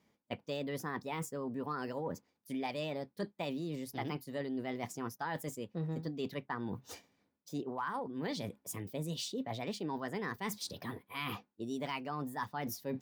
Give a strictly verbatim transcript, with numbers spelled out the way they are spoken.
Ça coûtait deux cents dollars au bureau en gros. Tu l'avais là, toute ta vie jusqu'à mm-hmm. temps que tu veuilles une nouvelle version Star. Tu sais, c'est, mm-hmm. c'est tous des trucs par mois. Puis, wow, moi, je, ça me faisait chier. Parce que j'allais chez mon voisin d'en face, puis j'étais comme, ah, il y a des dragons, des affaires, du feu.